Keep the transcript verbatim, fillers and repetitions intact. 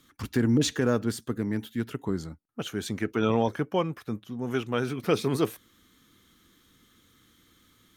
por ter mascarado esse pagamento de outra coisa. Mas foi assim que apanharam o Al Capone, portanto, uma vez mais, o que nós estamos a